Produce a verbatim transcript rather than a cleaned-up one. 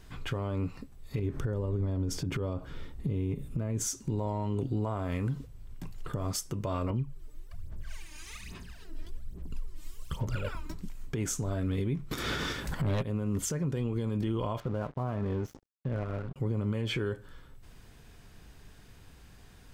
drawing a parallelogram is to draw a nice long line across the bottom. Call that a baseline maybe. All right, and then the second thing we're going to do off of that line is uh, we're going to measure